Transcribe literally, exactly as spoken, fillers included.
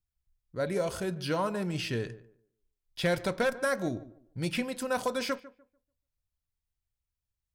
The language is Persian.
ولی آخه جا نمیشه. چرت و پرت نگو. میکی میتونه خودشو